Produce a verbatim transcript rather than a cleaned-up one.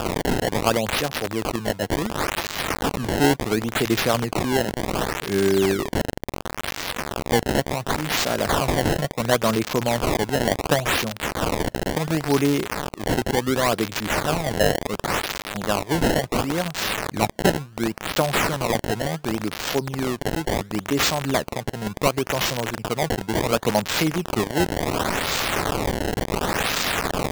ralentir pour bloquer ma batterie. Il faut, pour éviter les fermetures, euh, être attentif à la sensation qu'on a dans les commandes, c'est-à-dire la tension. Quand vous volez ce tourbillon avec du frein, on va, on va ressentir la perte de tension dans la commande, et le premier truc, c'est de descendre la, quand on a une perte de tension dans une commande, c'est de descendre la commande très vite, que